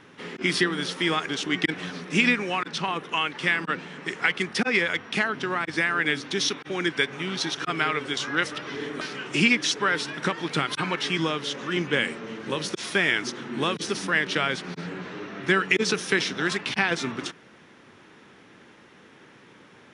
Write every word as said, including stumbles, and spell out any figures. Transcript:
He's here with his feline this weekend. He didn't want to talk on camera. I can tell you, I characterize Aaron as disappointed that news has come out of this rift. He expressed a couple of times how much he loves Green Bay, loves the fans, loves the franchise. There is a fissure, there is a chasm between